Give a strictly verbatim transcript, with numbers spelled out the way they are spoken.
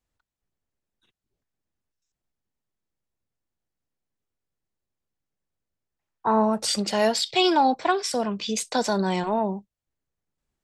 아, 진짜요? 스페인어 프랑스어랑 비슷하잖아요.